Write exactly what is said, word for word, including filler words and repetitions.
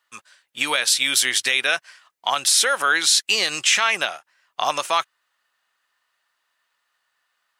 U S users' data on servers in China. On the Fox